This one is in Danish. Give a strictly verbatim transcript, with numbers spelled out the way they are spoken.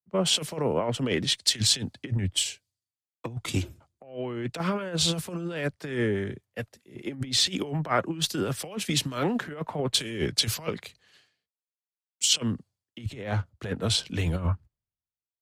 og så får du automatisk tilsendt et nyt. Okay. Og øh, der har man altså så fundet ud af, at, øh, at M V C åbenbart udsteder forholdsvis mange kørekort til, til folk, som ikke er blandt os længere.